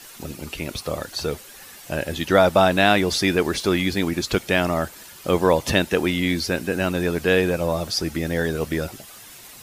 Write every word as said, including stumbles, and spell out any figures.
when, when camp starts. So uh, as you drive by now, you'll see that we're still using it. We just took down our overall tent that we used down there the other day. That'll obviously be an area that'll be a